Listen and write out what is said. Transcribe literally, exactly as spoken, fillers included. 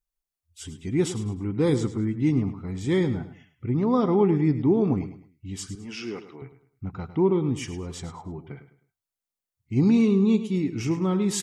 С интересом наблюдая за поведением хозяина, приняла роль ведомой, если не жертвы, на которую началась охота. Имея некий журналистский